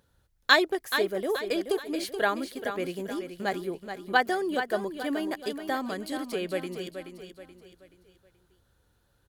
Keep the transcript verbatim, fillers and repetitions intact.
ఐబక్ సేవలో ఇల్తుట్మిష్ ప్రాముఖ్యత పెరిగింది మరియు బదౌన్ యొక్క ముఖ్యమైన ఇక్తా మంజూరు చేయబడింది.